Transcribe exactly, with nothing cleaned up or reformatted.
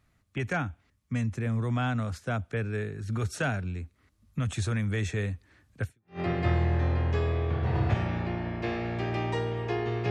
pietà, mentre un romano sta per sgozzarli. Non ci sono invece raffigurazioni.